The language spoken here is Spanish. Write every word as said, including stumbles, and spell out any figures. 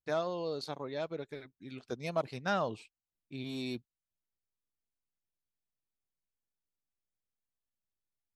demasiado desarrollada, pero que y los tenía marginados. Y